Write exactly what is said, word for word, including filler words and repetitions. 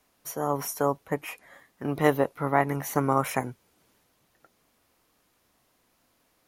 themselves still pitch and pivot, providing some motion.